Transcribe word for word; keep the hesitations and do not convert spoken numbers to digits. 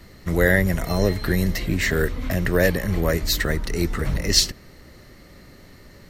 Wearing an olive green t-shirt and red and white striped apron is